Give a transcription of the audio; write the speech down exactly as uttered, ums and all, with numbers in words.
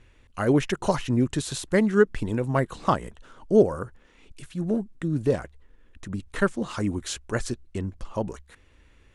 I wish to caution you to suspend your opinion of my client, or, if you won't do that, to be careful how you express it in public."